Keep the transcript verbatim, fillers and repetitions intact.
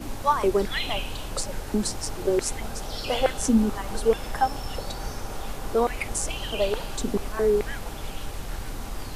Why, when I made talks and horses and those things, the heads and the legs were come with it, though I can see how they ought to be very well.